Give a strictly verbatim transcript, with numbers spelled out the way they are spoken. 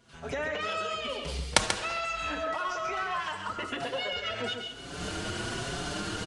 Oke. Okay.